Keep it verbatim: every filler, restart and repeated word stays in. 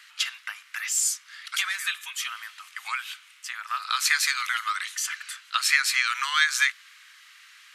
ochenta y tres. ¿Qué ves del funcionamiento? Igual. Sí, ¿verdad? Así ha sido el Real Madrid. Exacto. Así ha sido. No es de